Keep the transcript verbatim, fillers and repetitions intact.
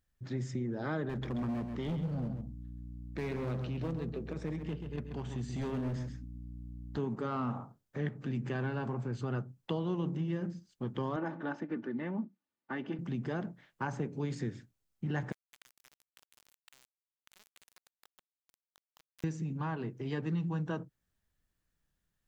electricidad, electromagnetismo, pero aquí donde toca hacer es que exposiciones, toca explicar a la profesora todos los días, sobre todas las clases que tenemos, hay que explicar, hace quizzes, y las decimales, ella tiene en cuenta